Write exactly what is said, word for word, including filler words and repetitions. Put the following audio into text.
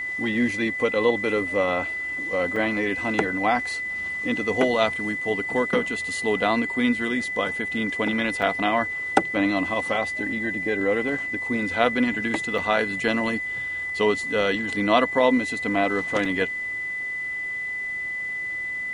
We usually put a little bit of uh, uh, granulated honey or wax into the hole after we pull the cork out, just to slow down the queen's release by fifteen to twenty minutes, half an hour, depending on how fast they're eager to get her out of there. The queens have been introduced to the hives generally, so it's uh, usually not a problem. It's just a matter of trying to get